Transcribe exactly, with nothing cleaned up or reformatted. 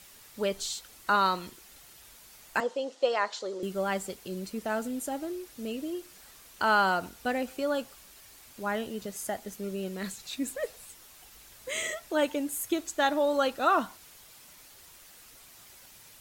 which um, I think they actually legalized it in two thousand seven, maybe. Um, but I feel like, why don't you just set this movie in Massachusetts? Like, and skipped that whole, like, oh.